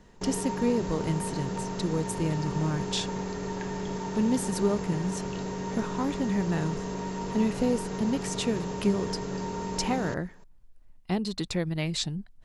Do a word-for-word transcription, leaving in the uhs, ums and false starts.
disagreeable incidents towards the end of March, when Missus Wilkins, her heart in her mouth, and her face a mixture of guilt, terror, and determination,